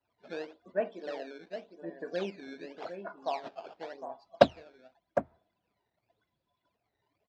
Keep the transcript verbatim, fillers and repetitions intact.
regularly, regularly with the radio, with the radio across Australia.